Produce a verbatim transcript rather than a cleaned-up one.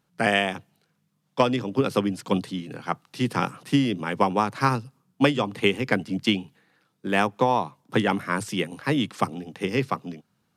แต่กรณีของคุณอัศวินสกลทีนะครับที่ที่หมายความว่าถ้าไม่ยอมเทให้กันจริงๆแล้วก็พยายามหาเสียงให้อีกฝั่งหนึ่งเทให้ฝั่งหนึ่ง